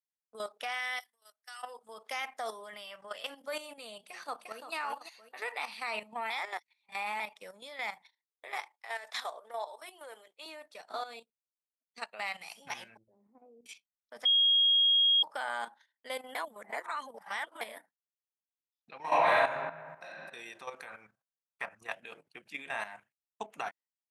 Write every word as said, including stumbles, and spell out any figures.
vừa ca vừa câu vừa ca từ nè, vừa em vê nè, kết hợp với nhau nó rất là hài hòa, là à, kiểu như là rất là ờ, thổ nộ với người mình yêu. Trời ơi, thật là lãng mạn. Ừm. Tôi thấy ờ, lên nó một đá to một mát vậy á. Đúng rồi á. Thì tôi cần cảm nhận được giống như là thúc đẩy